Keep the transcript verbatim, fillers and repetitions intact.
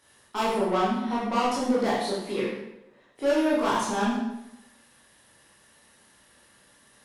I, for one, have bottomed the depths of fear. Fill your glass, man.